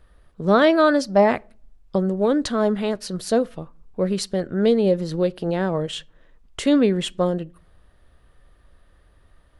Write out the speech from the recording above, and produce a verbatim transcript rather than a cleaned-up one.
Lying on his back on the one-time handsome sofa where he spent many of his waking hours, Toomey responded,